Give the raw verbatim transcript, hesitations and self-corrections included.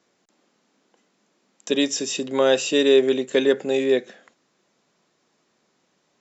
тридцать седьмая серия великолепный век